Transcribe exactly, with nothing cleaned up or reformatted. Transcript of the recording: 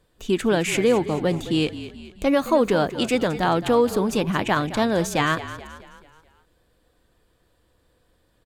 提出了十六个问题，但是后者一直等到州总检察长詹乐霞